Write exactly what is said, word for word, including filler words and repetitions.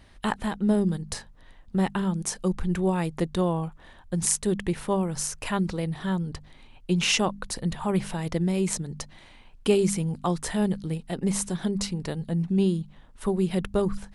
At that moment, my aunt opened wide the door and stood before us, candle in hand, in shocked and horrified amazement, gazing alternately at Mister Huntingdon and me, for we had both